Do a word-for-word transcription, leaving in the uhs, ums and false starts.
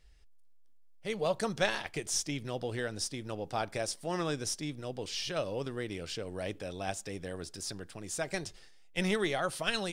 Hey, welcome back. It's Steve Noble here on the Steve Noble Podcast, formerly the Steve Noble Show, the radio show, right? The last day there was December twenty-second. And here we are finally